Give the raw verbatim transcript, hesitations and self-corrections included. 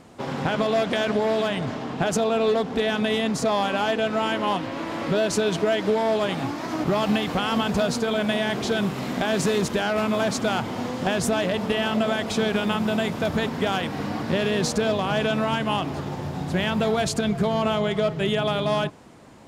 Have a look at Walling. Has a little look down the inside. Aidan Raymond versus Greg Walling. Rodney Parmenter still in the action, as is Darren Lester, as they head down to Backshooter and underneath the pit gate. It is still Aidan Raymond. Round the western corner, we got the yellow light.